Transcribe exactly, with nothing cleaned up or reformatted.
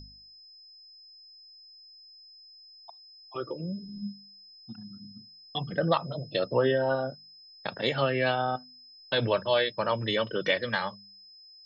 Tôi cũng ừ, không phải thất vọng đâu, kiểu tôi ờ, cảm thấy hơi ờ, hơi buồn thôi. Còn ông thì ông thử kể xem nào.